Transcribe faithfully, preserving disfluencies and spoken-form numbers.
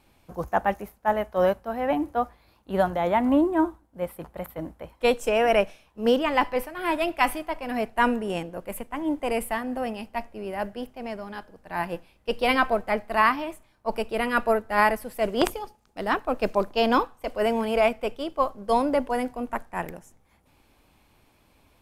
Nos gusta participar de todos estos eventos y donde hayan niños, decir presente. Qué chévere. Miriam, las personas allá en casita que nos están viendo, que se están interesando en esta actividad Vísteme, Dona tu Traje, que quieran aportar trajes o que quieran aportar sus servicios, ¿verdad? Porque ¿por qué no? Se pueden unir a este equipo. ¿Dónde pueden contactarlos?